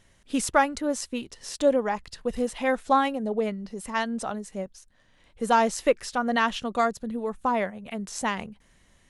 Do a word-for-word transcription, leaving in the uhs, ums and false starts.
He sprang to his feet, stood erect, with his hair flying in the wind, his hands on his hips, his eyes fixed on the National Guardsmen who were firing, and sang.